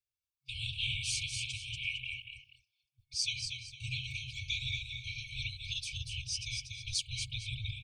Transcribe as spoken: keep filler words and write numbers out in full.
So, you know, the better, you know, cultural traits to describe divinity,